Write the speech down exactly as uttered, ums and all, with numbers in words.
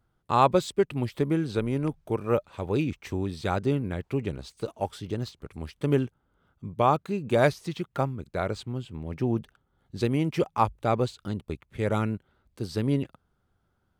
آبس پٮ۪ٹھ مشتمل زمینُک كُرٕ ہوٲیی چھُ زیادٕ نائٹروجنس تہٕ آکسیجنس پٮ۪ٹھ مشتمل، باقی گیس تہِ چھِ کم مقدارس منٛز موجود، زمین چھُ آفتابس أنٛدۍ پٔکۍ پھیران تہٕ زمینہِ